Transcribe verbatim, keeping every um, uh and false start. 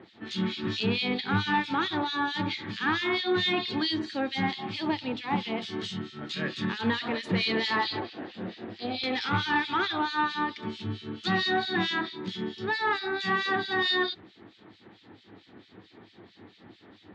In our monologue, I like Lou's Corvette. He'll let me drive it. I'm not going to say that. In our monologue, la la la la la la.